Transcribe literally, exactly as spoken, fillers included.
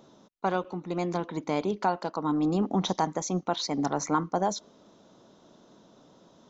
Per al compliment del criteri cal que com a mínim un setanta-cinc per cent de les làmpades